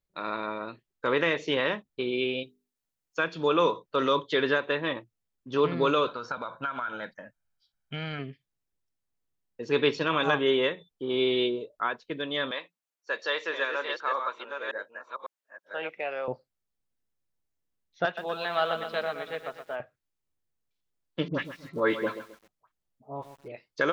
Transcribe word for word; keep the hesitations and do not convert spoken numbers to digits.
आ, कविता ऐसी है कि सच बोलो तो लोग चिढ़ जाते हैं, झूठ हम्म। बोलो तो सब अपना मान लेते हैं। हम्म। इसके पीछे ना हाँ। मतलब यही है कि आज की दुनिया में सच्चाई से ज्यादा दिखावा पसंद किया जाता है। सही कह रहे हो। सच बोलने वाला बेचारा हमेशा ही फंसता है। वही तो। ओके। चलो